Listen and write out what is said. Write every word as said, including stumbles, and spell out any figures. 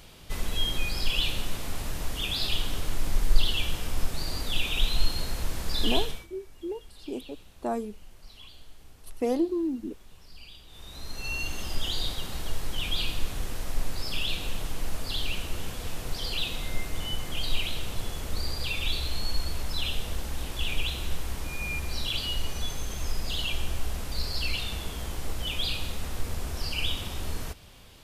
ماشي ماشي يا ست. طيب فيلم.